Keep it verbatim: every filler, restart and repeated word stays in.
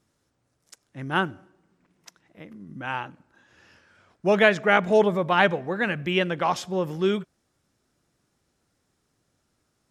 Amen. Amen. Well, guys, grab hold of a Bible. We're going to be in the Gospel of Luke.